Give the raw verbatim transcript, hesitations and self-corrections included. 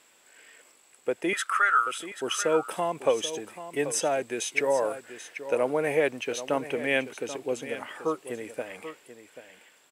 But these critters, but these were, critters so composted were so composted inside this jar, inside this jar that I went ahead and just dumped them in because it wasn't going to hurt anything.